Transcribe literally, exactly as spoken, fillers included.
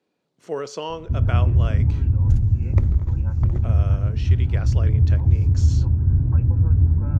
For a song about like uh, shitty gaslighting techniques,